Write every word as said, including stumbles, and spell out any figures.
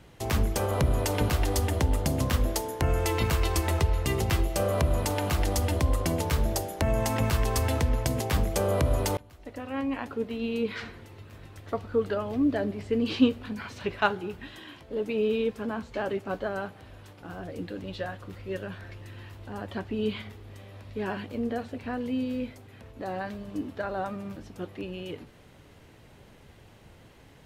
Sekarang aku di Tropical Dome dan di sini panas sekali, lebih panas daripada uh, Indonesia aku kira, uh, tapi ya indah sekali dan dalam seperti